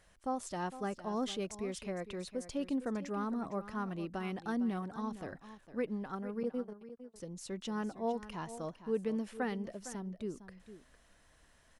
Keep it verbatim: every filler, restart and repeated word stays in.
Falstaff, like all Shakespeare's characters, was taken from a drama or comedy by an unknown author, written on a really person, Sir John Oldcastle, who had been the friend of some duke.